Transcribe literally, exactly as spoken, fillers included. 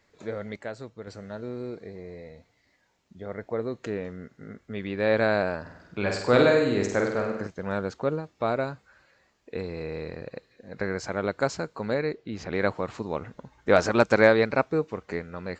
Digo, en mi caso personal, eh, yo recuerdo que m- mi vida era la escuela y estar esperando que se terminara la escuela para eh, regresar a la casa, comer y salir a jugar fútbol, ¿no? Iba a hacer la tarea bien rápido porque no me